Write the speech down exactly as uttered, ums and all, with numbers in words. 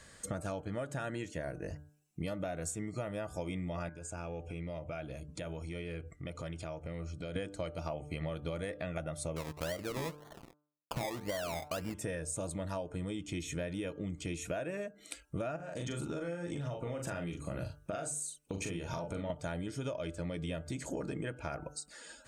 قسمت هواپیما رو تعمیر کرده. میان بررسی میکنن، میگن خب این مهندس هواپیما بله گواهیای مکانیک هواپیماش داره، تایپ هواپیما رو داره، انقدرم سابقه کار داره، و آدیت سازمان هواپیمایی کشوری اون کشوره و اجازه داره این هواپیما رو تعمیر کنه. بس اوکی، هواپیما هم تعمیر شده، آیتمای دیگه هم تیک خورده، میره پرواز.